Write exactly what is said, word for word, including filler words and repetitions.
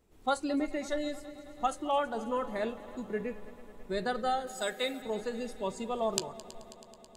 First limitation is first law does not help to predict whether the certain process is possible or not.